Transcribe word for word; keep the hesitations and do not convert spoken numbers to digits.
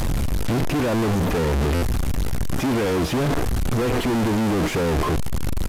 un tiranno di terra, Tiresia, vecchio individuo cieco,